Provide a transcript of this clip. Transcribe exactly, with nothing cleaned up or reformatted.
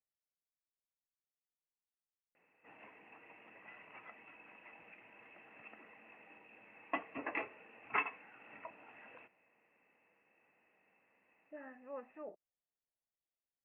虽然如果是我